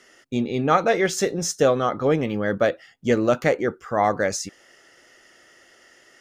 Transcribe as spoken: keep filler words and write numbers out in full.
In, in not that you're sitting still, not going anywhere, but you look at your progress.